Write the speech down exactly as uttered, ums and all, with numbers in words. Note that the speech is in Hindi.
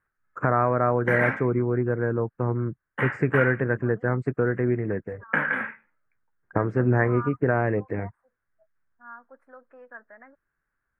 खराब वराब हो जाए या चोरी वोरी कर रहे हैं लोग, तो हम एक सिक्योरिटी रख लेते हैं। हम सिक्योरिटी भी नहीं लेते हैं, हम सिर्फ लहंगे की हाँ किराया लेते हैं। हाँ कुछ लोग ये करते हैं ना,